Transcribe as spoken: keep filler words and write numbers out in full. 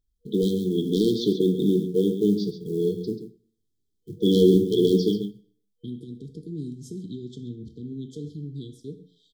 Durante el mes, su sentimiento y se sabe esto. Esta es la diferencia. Me encanta esto que me dices y de hecho me gusta mucho el gimnasio